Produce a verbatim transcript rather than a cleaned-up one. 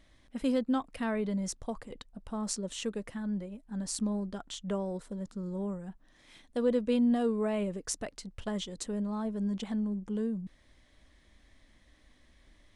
If he had not carried in his pocket a parcel of sugar candy and a small Dutch doll for little Laura, there would have been no ray of expected pleasure to enliven the general gloom.